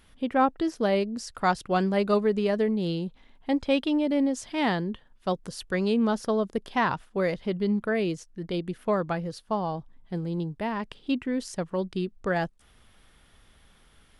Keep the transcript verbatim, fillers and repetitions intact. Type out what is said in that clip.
He dropped his legs, crossed one leg over the other knee, and taking it in his hand, felt the springy muscle of the calf where it had been grazed the day before by his fall, and leaning back, he drew several deep breaths.